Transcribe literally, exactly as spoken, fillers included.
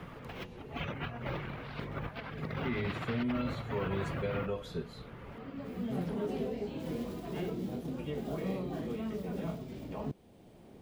He is famous for his paradoxes.